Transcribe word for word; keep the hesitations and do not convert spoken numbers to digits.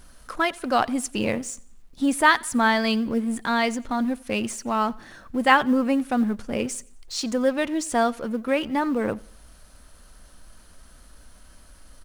quite forgot his fears. He sat smiling, with his eyes upon her face, while, without moving from her place, she delivered herself of a great number of